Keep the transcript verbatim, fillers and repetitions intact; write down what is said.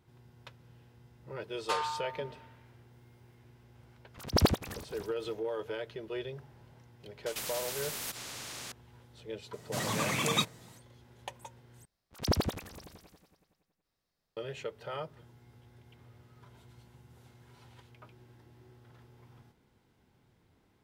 All right, this is our second, let's say, reservoir of vacuum bleeding in the catch bottle here. So again, just apply vacuum. Finish up top.